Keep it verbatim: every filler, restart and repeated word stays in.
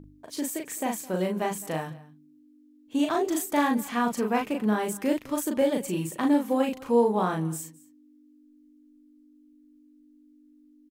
such a successful investor. He understands how to recognize good possibilities and avoid poor ones.